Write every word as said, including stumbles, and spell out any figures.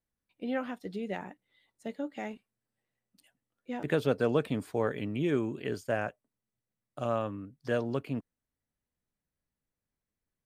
And you don't have to do that. It's like, okay. Yeah. Because what they're looking for in you is that um, they're looking